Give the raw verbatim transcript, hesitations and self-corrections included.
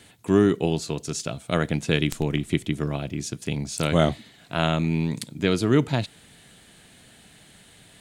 grew all sorts of stuff. I reckon thirty, forty, fifty varieties of things. So wow. um, there was a real passion